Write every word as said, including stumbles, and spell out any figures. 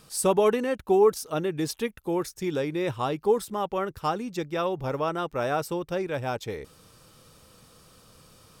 Subordinate courts અને district કોર્ટ્સથી લઈને હાઈકોર્ટ્સમાં પણ ખાલી જગ્યાઓ ભરવાના પ્રયાસો થઈ રહ્યા છે.